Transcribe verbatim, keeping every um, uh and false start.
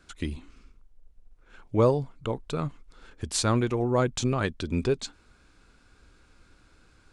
Well, Doctor, it sounded all right tonight, didn't it?